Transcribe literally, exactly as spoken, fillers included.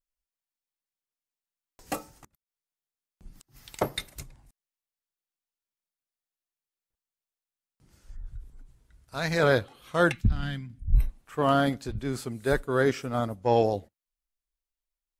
I had a hard time trying to do some decoration on a bowl.